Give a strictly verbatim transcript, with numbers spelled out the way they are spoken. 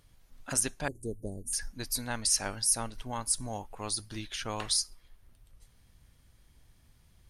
As they packed their bags, the tsunami siren sounded once more across the bleak shores.